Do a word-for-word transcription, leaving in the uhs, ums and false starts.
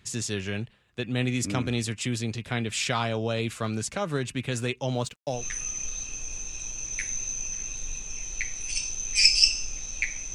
decision that many of these companies mm. are choosing to kind of shy away from this coverage because they almost all...